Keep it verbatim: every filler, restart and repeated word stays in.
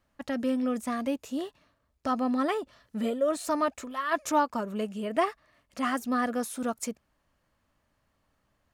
पटक बेङ्गलोर जाँदै थिएँ तब मलाई भेल्लोरसम्म ठुला ट्रकहरूले घेर्दा राजमार्ग सुरक्षित